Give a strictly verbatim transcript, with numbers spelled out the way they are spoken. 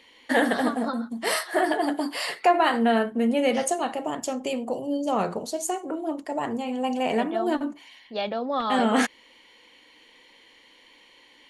Các bạn ờ, như thế là chắc là các bạn trong team cũng giỏi, cũng xuất sắc đúng không? Các bạn nhanh lanh lẹ Dạ lắm đúng đúng, không? dạ đúng rồi. Ờ.